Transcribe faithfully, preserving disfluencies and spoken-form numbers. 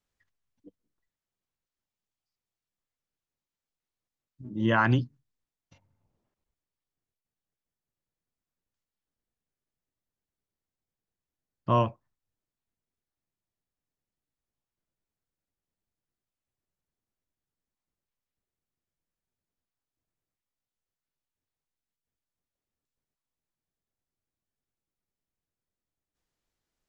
يعني اه.